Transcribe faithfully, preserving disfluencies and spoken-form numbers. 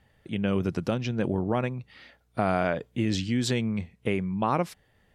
You know that the dungeon that we're running uh, is using a modifier